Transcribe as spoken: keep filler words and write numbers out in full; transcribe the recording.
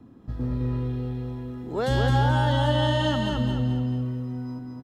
Where I am